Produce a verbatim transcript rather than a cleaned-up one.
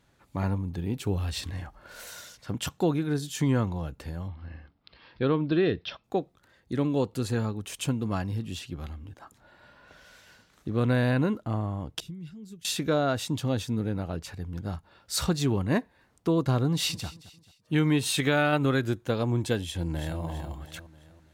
많은 분들이 좋아하시네요. 참 첫 곡이 그래서 중요한 것 같아요. 네. 여러분들이 첫 곡 이런 거 어떠세요 하고 추천도 많이 해 주시기 바랍니다. 이번에는 어, 김향숙 씨가 신청하신 노래 나갈 차례입니다. 서지원의 또 다른 시작. 유미 씨가 노래 듣다가 문자 주셨네요.